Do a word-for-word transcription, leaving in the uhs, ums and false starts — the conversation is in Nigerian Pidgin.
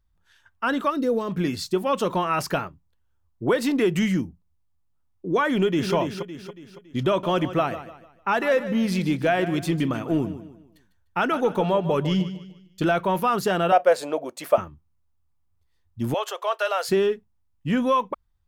And he come dey one place, the vulture come ask am, wetin dey do you? Why you no dey shop? The dog come reply, I dey busy dey guide wetin be my own. I no go comot body till I confirm say another person no go thief am. The vulture come tell am say, you go